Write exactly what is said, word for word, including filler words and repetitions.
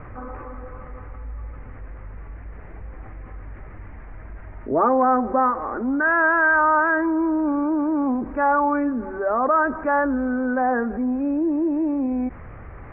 ووضعنا عنك وزرك الذي